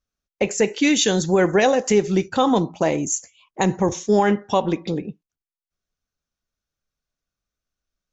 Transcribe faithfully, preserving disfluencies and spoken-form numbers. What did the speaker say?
Executions were relatively commonplace and performed publicly.